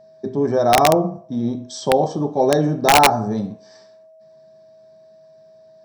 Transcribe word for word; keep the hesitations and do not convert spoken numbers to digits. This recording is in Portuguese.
diretor-geral e sócio do Colégio Darwin.